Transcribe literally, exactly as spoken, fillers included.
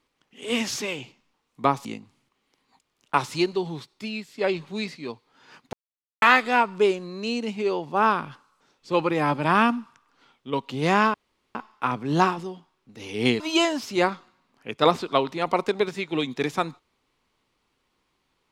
Ese va bien, haciendo justicia y juicio. Haga venir Jehová sobre Abraham lo que ha hablado de él. La obediencia, esta es la, la última parte del versículo, interesante.